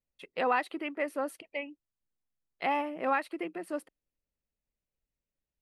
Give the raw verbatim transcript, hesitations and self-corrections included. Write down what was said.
Eu acho que tem pessoas que têm. É, eu acho que tem pessoas